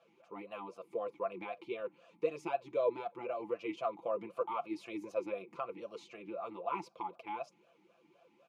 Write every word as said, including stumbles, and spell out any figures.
right now as the fourth running back here. They decided to go Matt Breida over Jashaun Corbin for obvious reasons, as I kind of illustrated on the last podcast.